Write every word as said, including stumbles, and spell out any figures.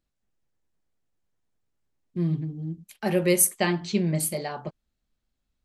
Hı hı. Arabeskten kim mesela?